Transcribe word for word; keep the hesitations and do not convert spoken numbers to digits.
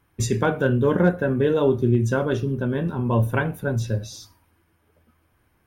El Principat d'Andorra també la utilitzava juntament amb el franc francès.